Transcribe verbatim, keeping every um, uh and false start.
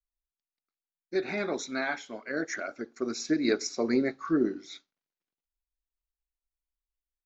It handles national air traffic for the city of Salina Cruz.